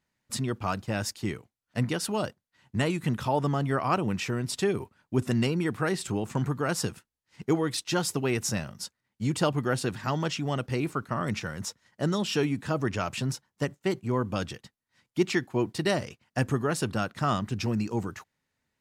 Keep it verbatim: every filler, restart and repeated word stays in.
It's in your podcast queue. And guess what? Now you can call them on your auto insurance too with the Name Your Price tool from Progressive. It works just the way it sounds. You tell Progressive how much you want to pay for car insurance, and they'll show you coverage options that fit your budget. Get your quote today at progressive dot com to join the over